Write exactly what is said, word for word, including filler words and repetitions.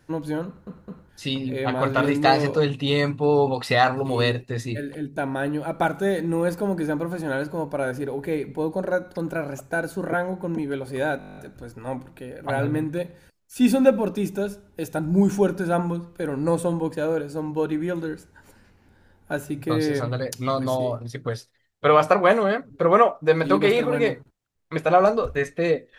una opción. Sí, Eh, a más cortar distancia todo viendo el tiempo, boxearlo, sí, moverte, sí. el, el tamaño. Aparte, no es como que sean profesionales como para decir, ok, puedo contra- contrarrestar su rango con mi velocidad. Pues no, porque Ajá. realmente sí son deportistas, están muy fuertes ambos, pero no son boxeadores, son bodybuilders. Así Entonces, que, ándale, no, pues no, sí, sí, pues. Pero va a estar bueno, ¿eh? Pero bueno, de- me sí, tengo va a que ir, estar bueno. Jorge. Me están hablando de este.